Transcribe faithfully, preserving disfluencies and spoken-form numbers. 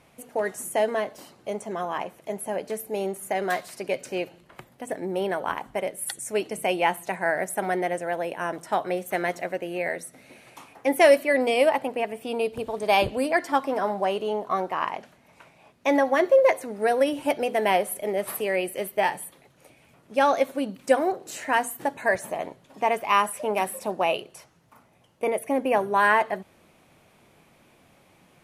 He's poured so much into my life, and so it just means so much to get to. It doesn't mean a lot, but it's sweet to say yes to her, someone that has really um, taught me so much over the years. And so if you're new, I think we have a few new people today. We are talking on waiting on God. And the one thing that's really hit me the most in this series is this. Y'all, if we don't trust the person that is asking us to wait, then it's going to be a lot of